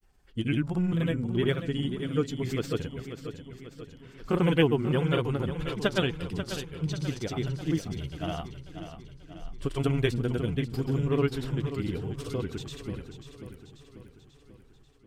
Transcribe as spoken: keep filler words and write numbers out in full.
일본 무예각들이 이뤄지고 있었죠. 그럼에도 명나라군은 판자장을 끈질기게 한고 있습니다. 조정대신들은 부군로를 참을기로 수설을 주시고요.